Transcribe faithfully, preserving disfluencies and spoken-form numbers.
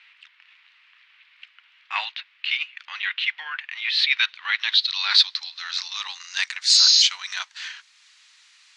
Alt key on your keyboard, and you see that right next to the lasso tool there's a little negative sign showing up.